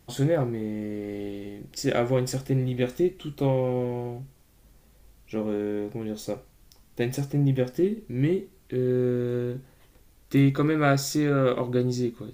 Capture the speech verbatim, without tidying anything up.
Pensionnaire, mais c'est avoir une certaine liberté tout en. Genre, euh, comment dire ça? T'as une certaine liberté, mais euh, t'es quand même assez euh, organisé, quoi.